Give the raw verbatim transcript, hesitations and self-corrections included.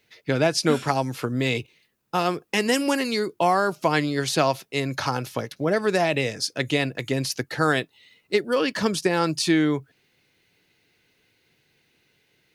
You know, that's no problem for me. Um, and then when you are finding yourself in conflict, whatever that is, again, against the current, it really comes down to